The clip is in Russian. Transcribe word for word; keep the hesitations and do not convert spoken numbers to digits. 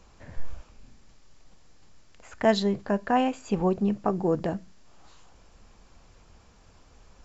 скажи какая сегодня погода